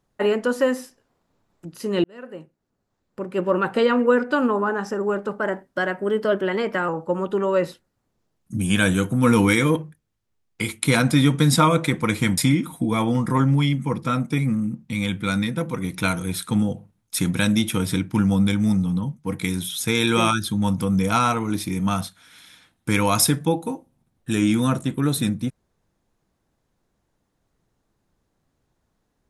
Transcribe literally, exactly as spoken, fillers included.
Haría entonces sin el verde, porque por más que haya un huerto, no van a ser huertos para, para cubrir todo el planeta, o como tú lo ves. Mira, yo como lo veo, es que antes yo pensaba que, por ejemplo, sí jugaba un rol muy importante en, en el planeta, porque claro, es como siempre han dicho, es el pulmón del mundo, ¿no? Porque es selva, Sí. es un montón de árboles y demás. Pero hace poco leí un artículo científico